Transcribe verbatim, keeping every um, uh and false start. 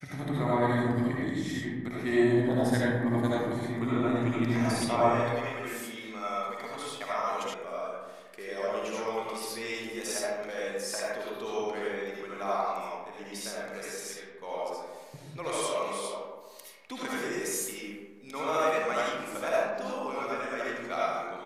Per quanto trovare un po' di dici, perché non è sempre bloccato così quella lì in strada. Come quel film, che cosa si chiama? Che ogni giorno ti svegli è sempre il sette ottobre di quell'anno e vedi sempre le stesse cose. Non lo so, non lo so. Tu preferiresti non avere mai un freddo o non avere mai il caldo?